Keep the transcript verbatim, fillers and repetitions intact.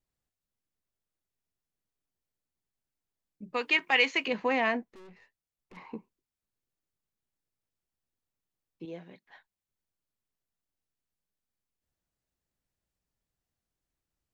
Póker parece que fue antes. Sí, es verdad.